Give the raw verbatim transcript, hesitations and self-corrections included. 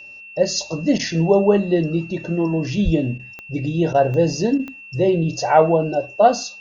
Aseqdec n wawalen itiknulujiyen deg yiɣerbazen d ayen yettɛawanen aṭas